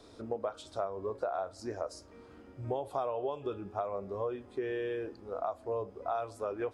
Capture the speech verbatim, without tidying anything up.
ما بخش تعهدات ارزی هست. ما فراوان داریم پرونده هایی که افراد ارز دریافت